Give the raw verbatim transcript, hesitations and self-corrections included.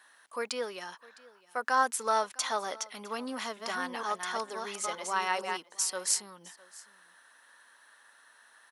Cordelia, for God's love tell it, and when you have done, I'll tell the reason why I weep so soon.